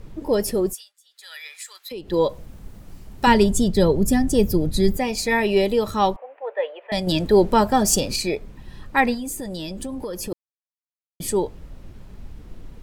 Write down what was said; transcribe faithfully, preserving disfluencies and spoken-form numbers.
中国囚禁记者人数最多。巴黎记者无疆界组织在十二月六号公布的一份年度报告显示，二零一四年中国囚禁人数